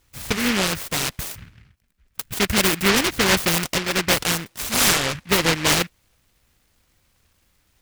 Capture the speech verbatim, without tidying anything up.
three more steps. So Teddy, do you want to fill us in a little bit on how they were led